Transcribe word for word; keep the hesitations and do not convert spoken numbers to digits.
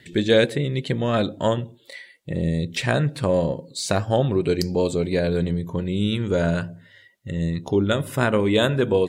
به جهت اینه که ما الان چند تا سهام رو داریم بازارگردانی میکنیم و کلا فرایند باز